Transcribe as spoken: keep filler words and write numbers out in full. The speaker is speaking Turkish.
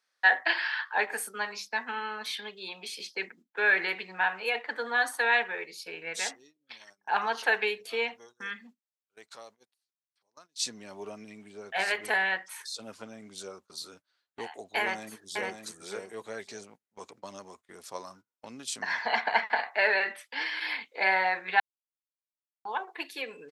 Arkasından işte, hımm, şunu giymiş, işte, böyle bilmem ne. Ya, kadınlar sever böyle şeyleri Şey mi yani, ama peki, tabii ki yani, Hı böyle hı. rekabet falan için mi? Yani buranın en güzel kızı, Evet, yok evet. sınıfın en güzel kızı, yok okulun en Evet, güzel evet. kızı, yok herkes bak bana bakıyor falan. Onun için mi? Evet. Eee, biraz Peki